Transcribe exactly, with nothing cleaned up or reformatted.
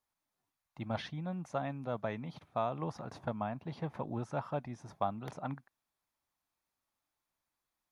Die Maschinen seien dabei nicht wahllos als vermeintliche Verursacher dieses Wandels angesehen.